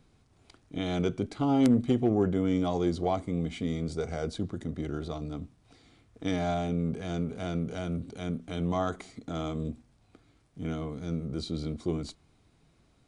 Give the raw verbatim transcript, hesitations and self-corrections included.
And at the time, people were doing all these walking machines that had supercomputers on them. And, and, and, and, and, and Mark, um, you know, and this was influenced